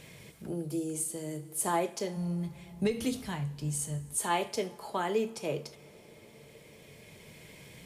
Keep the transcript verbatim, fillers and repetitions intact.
diese Zeitenmöglichkeit, diese Zeitenqualität